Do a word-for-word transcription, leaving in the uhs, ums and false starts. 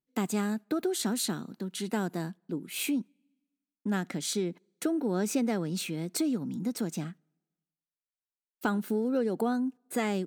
大家多多少少都知道的鲁迅，那可是中国现代文学最有名的作家。仿佛若有光在